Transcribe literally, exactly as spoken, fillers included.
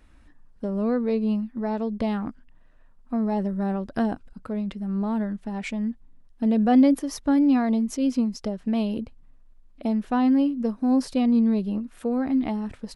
The lower rigging rattled down, or rather rattled up, according to the modern fashion. An abundance of spun yarn and seizing stuff made, and finally the whole standing rigging, fore and aft, was